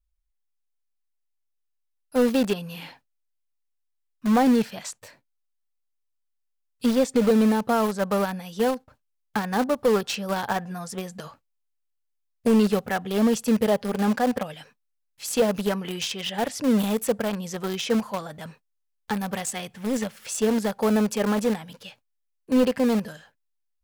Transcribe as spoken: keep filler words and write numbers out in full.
Введение. Манифест. Если бы менопауза была на Yelp, она бы получила одну звезду. У нее проблемы с температурным контролем. Всеобъемлющий жар сменяется пронизывающим холодом. Она бросает вызов всем законам термодинамики. Не рекомендую.